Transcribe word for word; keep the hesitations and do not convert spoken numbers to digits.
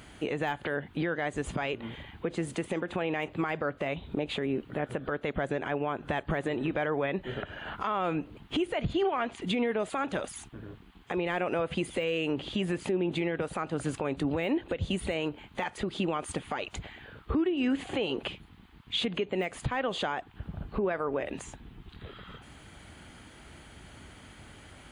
is after your guys' fight, which is December twenty-ninth, my birthday. Make sure you, that's a birthday present. I want that present. You better win. Um, he said he wants Junior Dos Santos. I mean, I don't know if he's saying he's assuming Junior Dos Santos is going to win, but he's saying that's who he wants to fight. Who do you think should get the next title shot, whoever wins?